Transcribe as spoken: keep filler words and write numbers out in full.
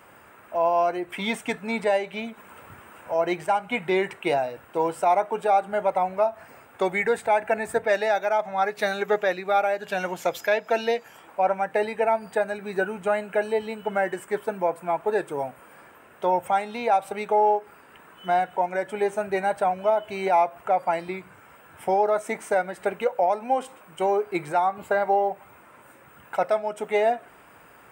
और फ़ीस कितनी जाएगी और एग्ज़ाम की डेट क्या है, तो सारा कुछ आज मैं बताऊंगा। तो वीडियो स्टार्ट करने से पहले अगर आप हमारे चैनल पे पहली बार आए तो चैनल को सब्सक्राइब कर ले और हमारा टेलीग्राम चैनल भी ज़रूर ज्वाइन कर ले, लिंक मैं डिस्क्रिप्शन बॉक्स में आपको दे चुका हूँ। तो फाइनली आप सभी को मैं कॉन्ग्रेचुलेसन देना चाहूँगा कि आपका फाइनली फोर और सिक्स सेमेस्टर के ऑलमोस्ट जो एग्ज़ाम्स हैं वो ख़त्म हो चुके हैं